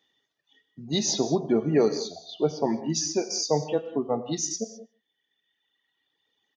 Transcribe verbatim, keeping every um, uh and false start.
dix route de Rios, soixante-dix, cent quatre-vingt-dix